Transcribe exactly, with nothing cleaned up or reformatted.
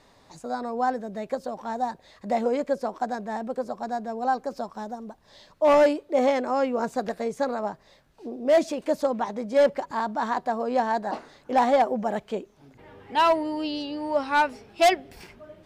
حسدان والد هذا كسر قادان هذا هو يكسر قادان هذا بكسر قادان هذا ولا الكسر قادان بقى أوي لهين أوي وصدق يسر بقى ماشي كسر بعد جيبك أبا هذا هو هذا إلى هي أبركي. Now you have help